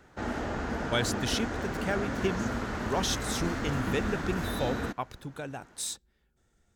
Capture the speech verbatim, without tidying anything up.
whilst the ship that carried him rushed through enveloping fog up to Galatz,